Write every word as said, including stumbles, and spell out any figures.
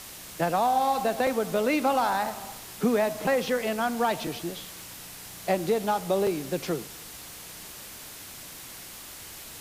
that all that they would believe a lie who had pleasure in unrighteousness and did not believe the truth.